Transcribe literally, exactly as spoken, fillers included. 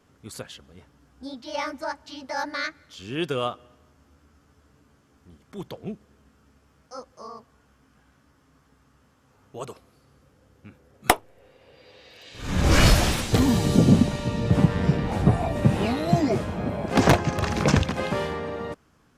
又算什么呀？你这样做值得吗？值得。你不懂。哦哦。我懂。嗯。